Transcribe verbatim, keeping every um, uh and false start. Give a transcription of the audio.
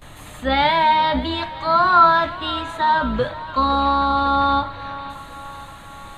Sabiqati sabqa.